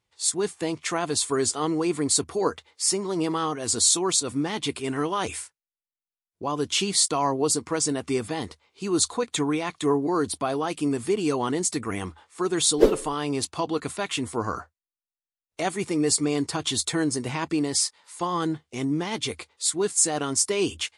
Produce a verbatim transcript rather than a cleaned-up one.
Swift thanked Travis for his unwavering support, singling him out as a source of magic in her life. While the Chiefs star wasn't present at the event, he was quick to react to her words by liking the video on Instagram, further solidifying his public affection for her. "Everything this man touches turns into happiness, fun, and magic," Swift said on stage,